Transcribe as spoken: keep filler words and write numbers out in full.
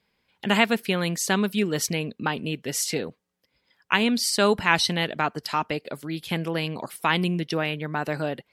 And I have a feeling some of you listening might need this too. I am so passionate about the topic of rekindling or finding the joy in your motherhood